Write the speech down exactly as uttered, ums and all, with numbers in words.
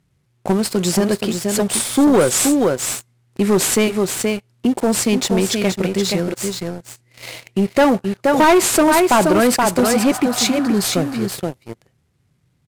como eu estou dizendo aqui, são suas, suas, e você, e você inconscientemente, inconscientemente quer protegê-las. protegê-las. Então, então, quais são quais os padrões, são os padrões que estão se repetindo na sua vida?